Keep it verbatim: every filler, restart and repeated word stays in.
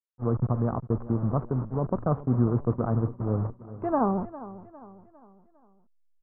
Wir wollen euch ein paar mehr Updates geben, was denn unser Podcast-Studio ist, das wir einrichten wollen. Genau.